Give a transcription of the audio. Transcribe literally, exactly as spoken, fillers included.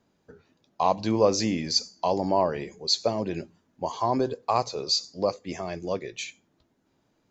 Abdulaziz Alamari was found in Mohammed Atta's left behind luggage.